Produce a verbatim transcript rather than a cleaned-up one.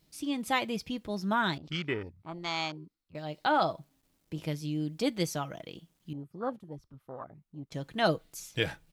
see inside these people's mind. He did. And then you're like, oh, because you did this already. You've lived this before. You took notes. Yeah.